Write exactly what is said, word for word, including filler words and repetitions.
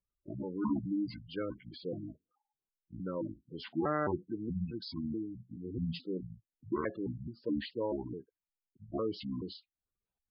I'm a real music junkie, so, you know, the scribe, the lyrics, and the, you know, he's from back when he first started, the verse was